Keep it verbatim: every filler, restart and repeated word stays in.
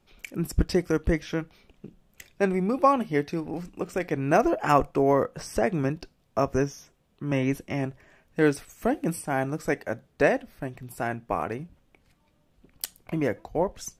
in this particular picture. Then we move on here to what looks like another outdoor segment of this maze, and there's Frankenstein. Looks like a dead Frankenstein body, maybe a corpse.